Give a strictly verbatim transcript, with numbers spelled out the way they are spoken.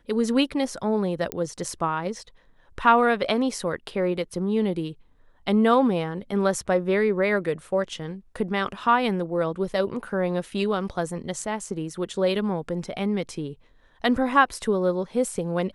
It was weakness only that was despised. Power of any sort carried its immunity, and no man, unless by very rare good fortune, could mount high in the world without incurring a few unpleasant necessities which laid him open to enmity, and perhaps to a little hissing when